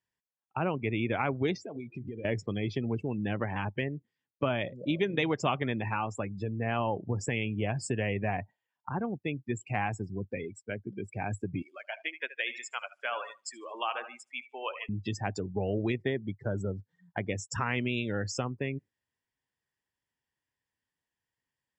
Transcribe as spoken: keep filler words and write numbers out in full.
I don't get it either. I wish that we could get an explanation, which will never happen. But yeah. even they were talking in the house, like Janelle was saying yesterday that I don't think this cast is what they expected this cast to be. Like, I think that they just kind of fell into a lot of these people and just had to roll with it because of, I guess, timing or something.